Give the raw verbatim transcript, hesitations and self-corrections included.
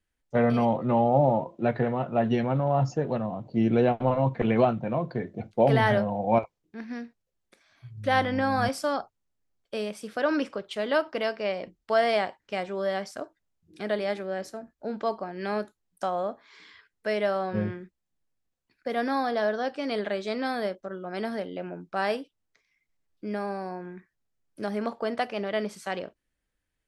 Pero Eh, no, no, la crema, la yema no hace, bueno, aquí le llamamos que levante, ¿no? Que, que esponje claro. o algo. Ujú. Claro, no, Mm, eso, eh, si fuera un bizcochuelo, creo que puede a- que ayude a eso. En realidad ayuda a eso. Un poco, no todo. Pero, ok. mm, pero no, la verdad que en el relleno de, por lo menos del lemon pie, no nos dimos cuenta que no era necesario.